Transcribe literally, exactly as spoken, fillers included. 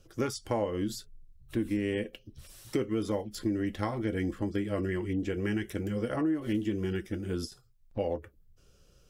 this pose to get good results in retargeting from the Unreal Engine mannequin. Now the Unreal Engine mannequin is odd.